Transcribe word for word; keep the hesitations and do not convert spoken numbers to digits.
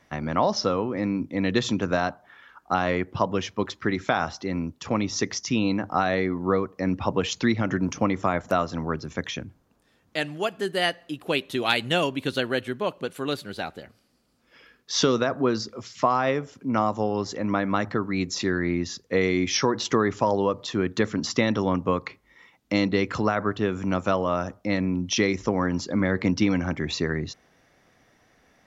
And also, in, in addition to that, I publish books pretty fast. In twenty sixteen, I wrote and published three hundred twenty-five thousand words of fiction. And what did that equate to? I know because I read your book, but for listeners out there. So that was five novels in my Micah Reed series, a short story follow-up to a different standalone book, and a collaborative novella in Jay Thorne's American Demon Hunter series.